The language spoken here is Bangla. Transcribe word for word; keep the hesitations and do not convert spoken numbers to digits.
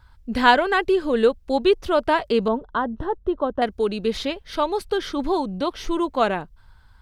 ধারণাটি হল পবিত্রতা এবং আধ্যাত্মিকতার পরিবেশে সমস্ত শুভ উদ্যোগ শুরু করা।